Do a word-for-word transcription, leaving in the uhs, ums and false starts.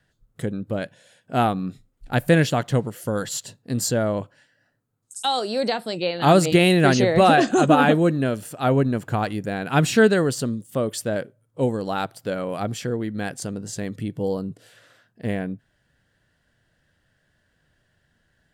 couldn't. But um, I finished October first, and so. Oh, you were definitely gaining. I was on me, gaining on sure. you, but, but I wouldn't have. I wouldn't have caught you then. I'm sure there were some folks that overlapped, though. I'm sure we met some of the same people, and and.